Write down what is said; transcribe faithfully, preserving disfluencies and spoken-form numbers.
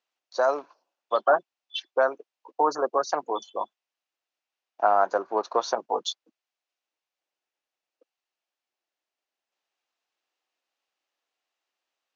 चल बता। चल पूछ ले, क्वेश्चन पूछ लो। हाँ चल पूछ, क्वेश्चन पूछ।